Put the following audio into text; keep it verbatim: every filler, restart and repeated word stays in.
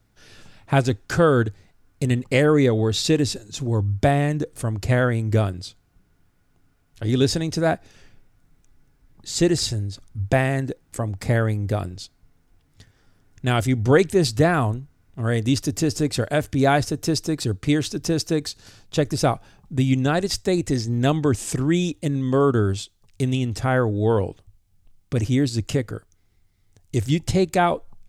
has occurred in an area where citizens were banned from carrying guns. Are you listening to that? Citizens banned from carrying guns. Now, if you break this down, all right, these statistics are F B I statistics or peer statistics. Check this out. The United States is number three in murders in the entire world. But here's the kicker. If you take out